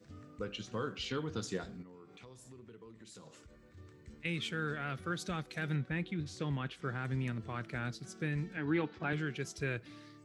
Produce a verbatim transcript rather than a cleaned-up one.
let's just start. Share with us, Yatin, or tell us a little bit about yourself. Hey, sure. Uh, first off, Kevin, thank you so much for having me on the podcast. It's been a real pleasure just to